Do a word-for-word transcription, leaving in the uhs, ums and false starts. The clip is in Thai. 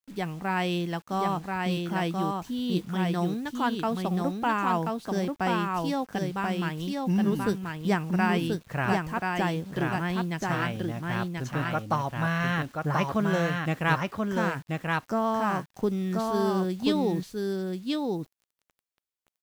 อย่างไรแล้วก็มีใครอยู่ที่เมยนงนครเกาสงหรือเปล่าเคยไปเที่ยวกันบ้างไหมรู้สึกอย่างไรประทับใจหรือไม่นะคะหรือไม่นะคะก็ตอบมาหลายคนเลยนะครับหลายคนเลยนะครับก็คุณซือยู่ซือยู่